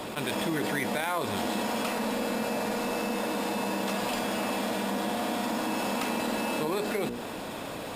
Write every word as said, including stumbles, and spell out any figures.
to two or three thousand. So let's go.